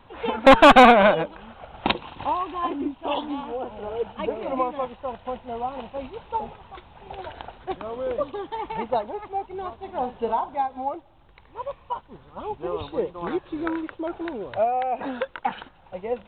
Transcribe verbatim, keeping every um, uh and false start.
All guys do something. I get the motherfucker started punching around in the face. You stole my fucking cigarette. He's like, we're smoking no cigarettes. I said, I've got one. Motherfuckers, I don't give a shit. You two gonna be smoking anyway. Uh, I guess.